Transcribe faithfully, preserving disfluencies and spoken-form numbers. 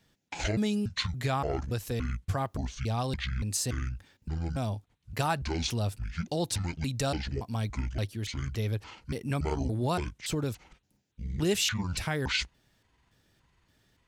coming to God with a proper theology and saying, no, no, God does love me. He ultimately does want my good, like you're saying, David. No matter what, sort of lifts your entire